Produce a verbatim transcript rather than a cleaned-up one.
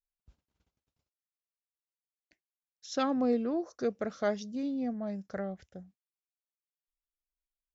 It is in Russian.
самое легкое прохождение майнкрафта